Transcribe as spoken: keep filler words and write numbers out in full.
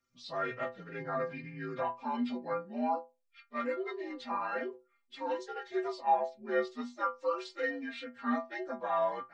site at pivoting out of E D U dot com to learn more. But in the meantime, Tom's going to kick us off with the th- first thing you should kind of think about